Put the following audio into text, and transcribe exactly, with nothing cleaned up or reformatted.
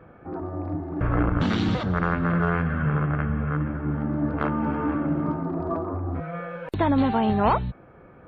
頼めばいいの？